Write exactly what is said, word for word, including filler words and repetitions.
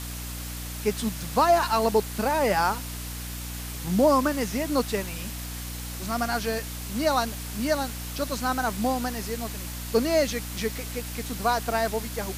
Keď sú dvaja alebo traja v mojom mene zjednotení, to znamená, že nie len, nie len čo to znamená v mojom mene zjednotení. To nie je, že, že ke, keď sú dvaja traja vo výťahu